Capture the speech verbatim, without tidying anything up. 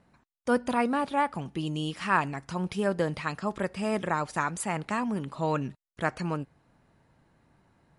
โดยไตรมาสแรกของปีนี้ค่ะนักท่องเที่ยวเดินทางเข้าประเทศราว สามแสนเก้าหมื่น คนรัฐมนตรี